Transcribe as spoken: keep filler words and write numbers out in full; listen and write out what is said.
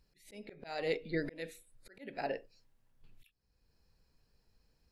think about it, you're going to forget about it.